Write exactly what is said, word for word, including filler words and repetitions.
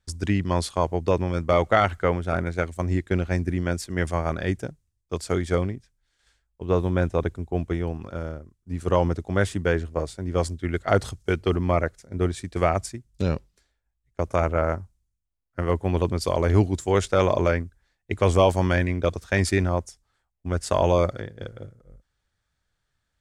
Als drie manschappen op dat moment bij elkaar gekomen zijn en zeggen van hier kunnen geen drie mensen meer van gaan eten. Dat sowieso niet. Op dat moment had ik een compagnon uh, die vooral met de commercie bezig was. En die was natuurlijk uitgeput door de markt en door de situatie. Ja. Ik had daar, uh, en we konden dat met z'n allen heel goed voorstellen. Alleen ik was wel van mening dat het geen zin had om met z'n allen uh,